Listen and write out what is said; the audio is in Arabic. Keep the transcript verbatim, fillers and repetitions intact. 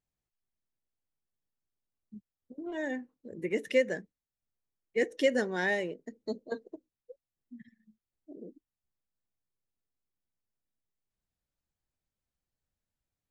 آه، دي جت كده، جت كده معايا.